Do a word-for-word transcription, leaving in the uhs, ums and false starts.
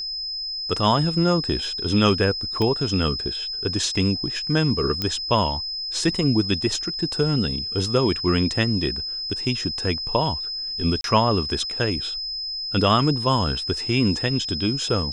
But I have noticed, as no doubt the court has noticed, a distinguished member of this bar sitting with the district attorney as though it were intended that he should take part in the trial of this case, and I am advised that he intends to do so.